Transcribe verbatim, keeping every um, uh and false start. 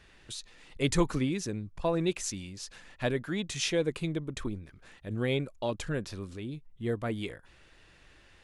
Eteocles and Polynices had agreed to share the kingdom between them and reign alternatively year by year.